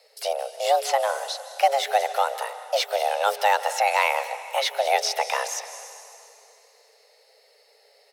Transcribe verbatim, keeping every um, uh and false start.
Destino, junte-se a nós. Cada escolha conta. E escolher o novo Toyota C H R é escolher destacar-se.